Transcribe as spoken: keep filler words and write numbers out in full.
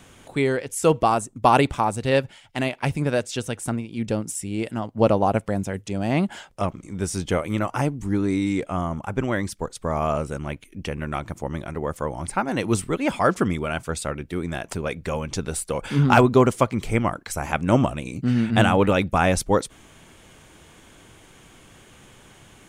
queer. It's so bo- body positive. And I, I think that that's just like something that you don't see in a, what a lot of brands are doing. Um, this is Joe. You know, I really, um, I've been wearing sports bras and like gender non-conforming underwear for a long time. And it was really hard for me when I first started doing that to like go into the store. Mm-hmm. I would go to fucking Kmart because I have no money. Mm-hmm. And I would like buy a sports